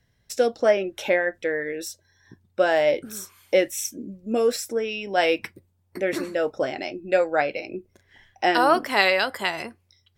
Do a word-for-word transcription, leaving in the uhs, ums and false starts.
still playing characters, but it's mostly like there's no planning, no writing. And okay, okay.